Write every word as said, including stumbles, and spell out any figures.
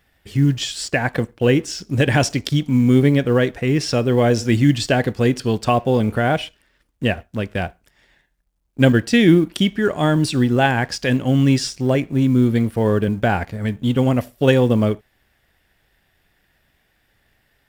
huge stack of plates that has to keep moving at the right pace. Otherwise, the huge stack of plates will topple and crash. Yeah, like that. Number two, keep your arms relaxed and only slightly moving forward and back. I mean, you don't want to flail them out.